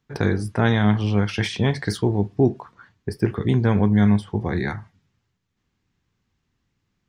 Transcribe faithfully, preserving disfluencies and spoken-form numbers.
Goethe jest zdania, że chrześcijańskie słowo Bóg jest tylko inną odmianą słowa ja.